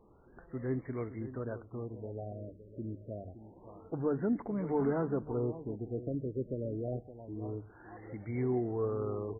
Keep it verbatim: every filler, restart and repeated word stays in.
studenților viitori actori de la Timișoara. Văzând cum evoluează proiectul, după ce am trecut la Iași, Sibiu,